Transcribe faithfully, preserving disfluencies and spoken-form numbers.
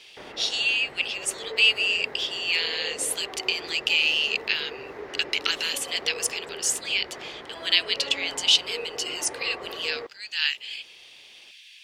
He, when he was a little baby, he uh, slept in like a, um, a, a bassinet that was kind of on a slant. And when I went to transition him into his crib, when he outgrew that,